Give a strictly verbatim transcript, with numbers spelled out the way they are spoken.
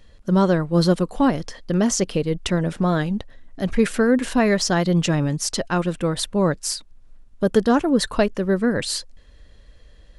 The mother was of a quiet, domesticated turn of mind, and preferred fireside enjoyments to out-of-door sports. But the daughter was quite the reverse.